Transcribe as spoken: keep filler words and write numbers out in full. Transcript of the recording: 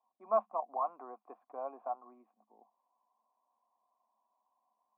You must not wonder if this girl is unreasonable.